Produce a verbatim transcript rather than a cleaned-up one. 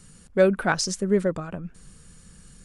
Road crosses the river bottom.